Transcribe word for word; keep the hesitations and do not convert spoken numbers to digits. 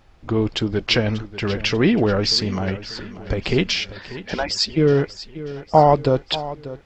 go to the gen directory where I see my package, and I see here r dot